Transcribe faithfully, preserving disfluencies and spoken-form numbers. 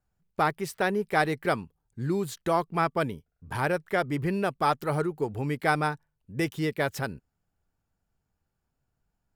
पाकिस्तानी कार्यक्रम लुज टकमा पनि भारतका विभिन्न पात्रहरूको भूमिकामा देखिएका छन्।